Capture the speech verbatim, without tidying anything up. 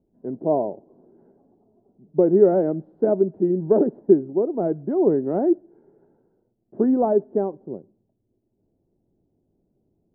and Paul. But here I am, seventeen verses. What am I doing, right? Pre-life counseling.